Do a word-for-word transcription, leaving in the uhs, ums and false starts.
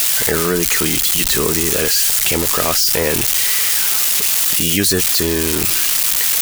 a really cool utility that I came across, and use it to